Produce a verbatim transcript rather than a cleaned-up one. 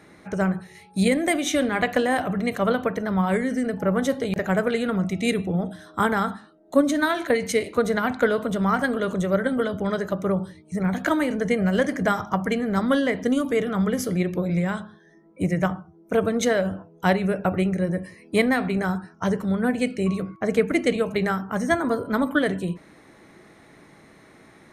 தானே. எந்த விஷயம் நடக்கலை அப்படின்னு கவலைப்பட்டு நம்ம அழுது இந்த பிரபஞ்சத்தை இந்த கடவுளையும் நம்ம திட்டியிருப்போம். ஆனால் கொஞ்ச நாள் கழிச்சு, கொஞ்சம் நாட்களோ கொஞ்சம் மாதங்களோ கொஞ்சம் வருடங்களோ போனதுக்கப்புறம் இது நடக்காமல் இருந்ததே நல்லதுக்கு தான் அப்படின்னு நம்மள எத்தனையோ பேர் நம்மளே சொல்லியிருப்போம் இல்லையா? இதுதான் பிரபஞ்ச அறிவு அப்படிங்கிறது. என்ன அப்படின்னா அதுக்கு முன்னாடியே தெரியும். அதுக்கு எப்படி தெரியும் அப்படின்னா அதுதான் நம்ம நமக்குள்ள இருக்கே.